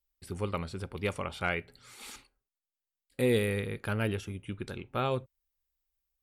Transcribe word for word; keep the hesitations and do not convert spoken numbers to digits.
στη βόλτα μας έτσι από διάφορα site, ε, κανάλια στο YouTube κτλ.